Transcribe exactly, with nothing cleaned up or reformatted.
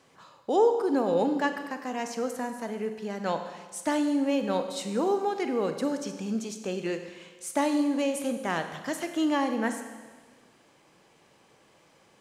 多くの音楽家から称賛されるピアノスタインウェイの主要モデルを常時展示しているスタインウェイセンター高崎があります。